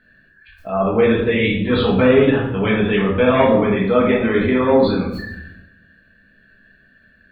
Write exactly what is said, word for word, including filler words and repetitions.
Uh, the way that they disobeyed, the way that they rebelled, the way they dug in their heels and